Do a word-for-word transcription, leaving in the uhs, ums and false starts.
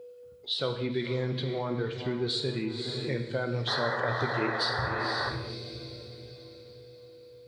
So he began to wander through the cities and found himself at the gates.